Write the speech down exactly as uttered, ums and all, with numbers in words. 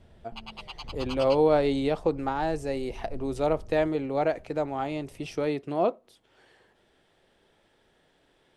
اللي هو ياخد معاه زي ح- الوزارة بتعمل ورق كده معين فيه شوية نقط.